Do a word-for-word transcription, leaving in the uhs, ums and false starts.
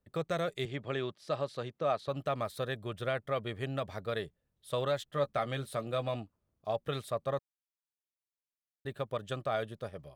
ଏକତାର ଏହିଭଳି ଉତ୍ସାହ ସହିତ ଆସନ୍ତା ମାସରେ ଗୁଜରାଟର ବିଭିନ୍ନ ଭାଗରେ ସୌରାଷ୍ଟ୍ର ତାମିଲ ସଙ୍ଗମମ୍ ଅପ୍ରେଲ ସତର ତାରିଖ ପର୍ଯ୍ୟନ୍ତ ଆୟୋଜିତ ହେବ ।